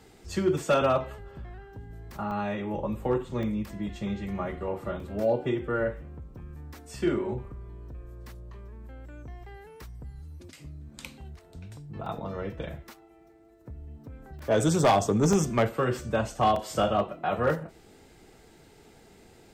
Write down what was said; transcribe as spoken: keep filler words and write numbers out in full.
To the setup, I will unfortunately need to be changing my girlfriend's wallpaper to that one right there. Guys, this is awesome. This is my first desktop setup ever.